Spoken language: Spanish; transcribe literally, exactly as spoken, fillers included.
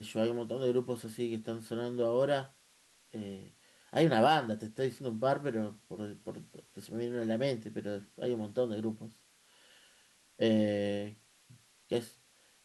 Yo, hay un montón de grupos así que están sonando ahora. Eh, Hay una banda, te estoy diciendo un par, pero por, por- que se me viene a la mente, pero hay un montón de grupos. Eh, que es